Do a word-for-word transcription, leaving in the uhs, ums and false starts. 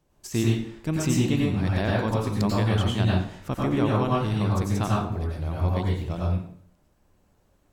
是，今次已經唔係第一個執政黨嘅候選人發表有關氣候政策模棱兩可嘅言論。